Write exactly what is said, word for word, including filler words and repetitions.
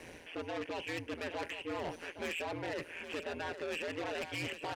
Ce n'est pas une de mes actions, mais jamais c'est un intrigé de la guise.